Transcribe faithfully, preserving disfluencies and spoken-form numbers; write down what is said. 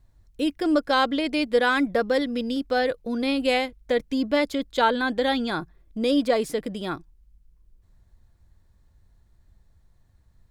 इक मकाबले दे दुरान डबल मिनी पर उ'नें गै तरतीबै च चालां दर्‌हाइयां नेईं जाई सकदियां।